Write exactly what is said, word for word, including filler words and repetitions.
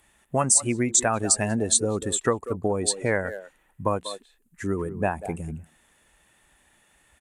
Once he reached out his hand as though to stroke the boy's hair, but drew it back again.